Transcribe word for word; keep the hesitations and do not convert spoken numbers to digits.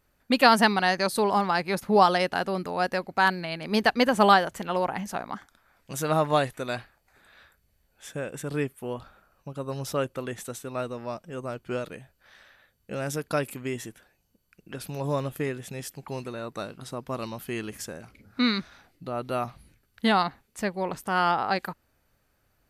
Mikä on semmoinen, että jos sulla on vaikka just huolia tai tuntuu, että joku bännii, niin mitä, mitä sä laitat sinne luureihin soimaan? No se vähän vaihtelee. Se, se riippuu. Mä katson mun soittolistasta ja laitan vaan jotain pyöriä. Yleensä kaikki biisit. Jos mulla on huono fiilis, niin sit mä kuuntelen jotain, joka saa paremman fiiliksen. Ja mm. da da. Joo, se kuulostaa aika